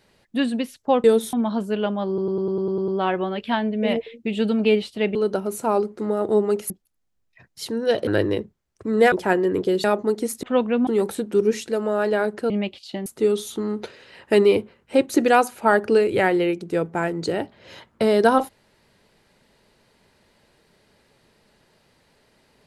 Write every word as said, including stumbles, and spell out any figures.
Düz bir spor Diyorsun mu hazırlamalılar bana? Kendimi, vücudumu geliştirebilmek daha sağlıklı mı olmak istiyorsun? Şimdi hani ne kendini geliştirmek yapmak istiyorsun programı yoksa duruşla mı alakalı için. istiyorsun? Hani hepsi biraz farklı yerlere gidiyor bence. Ee, daha